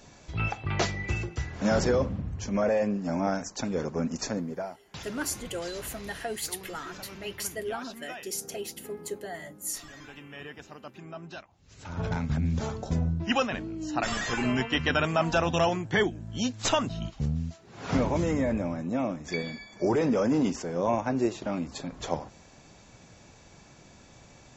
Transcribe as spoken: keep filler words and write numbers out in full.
안녕하세요. 주말엔 영화 시청자 여러분, 이천입니다. The mustard oil from the host plant makes the larva distasteful to birds. 실험적인 매력에 사로잡힌 남자로 사랑한다고. 이번에는 사랑을 조금 늦게 깨달은 남자로 돌아온 배우 이천희. 허밍이라는 영화는요, 이제 오랜 연인이 있어요. 한재 씨랑 이천, 저.